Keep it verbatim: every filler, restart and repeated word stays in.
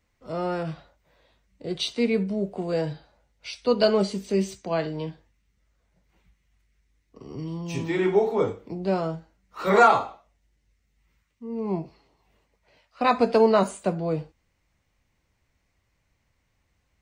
Четыре буквы. Что доносится из спальни? Четыре буквы? Да. Храп. Ну, храп это у нас с тобой.